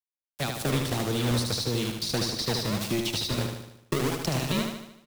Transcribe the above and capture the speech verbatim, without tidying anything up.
our footy club, and he wants to see, see success in the future. So we're tap in.